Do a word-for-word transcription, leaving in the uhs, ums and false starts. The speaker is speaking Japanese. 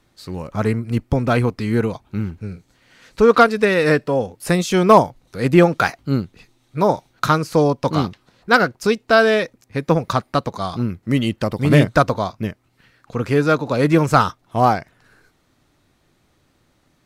すごい。あれ日本代表って言えるわ。うん。うん。という感じで、えっと、先週のエディオン会の感想とか、うん、なんかツイッターでヘッドホン買ったとか、うん、見に行ったとかね。見に行ったとか。ね。これ経済効果エディオンさん。はい。